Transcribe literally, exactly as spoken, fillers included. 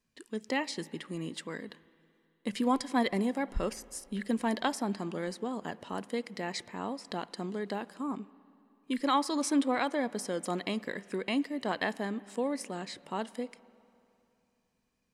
with dashes between each word. If you want to find any of our posts, you can find us on Tumblr as well at podfic dash pals dot tumblr dot com. You can also listen to our other episodes on Anchor through anchor dot f m forward slash podfic